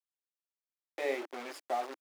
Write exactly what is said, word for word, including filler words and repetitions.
É, então nesse caso